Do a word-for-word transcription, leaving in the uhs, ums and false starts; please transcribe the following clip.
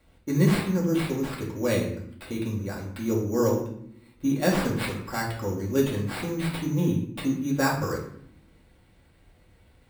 In this universalistic way of taking the ideal world, the essence of practical religion seems to me to evaporate.